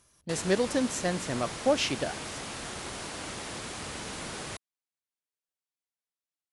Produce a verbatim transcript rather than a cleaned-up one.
Miss Middleton sends him. Of course she does.